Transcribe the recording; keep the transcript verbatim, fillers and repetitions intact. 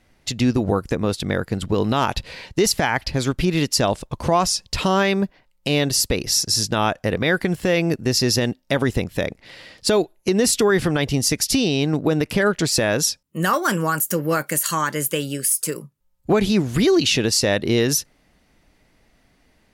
to do the work that most Americans will not. This fact has repeated itself across time and space. This is not an American thing. This is an everything thing. So in this story from nineteen sixteen, when the character says, "No one wants to work as hard as they used to," what he really should have said is,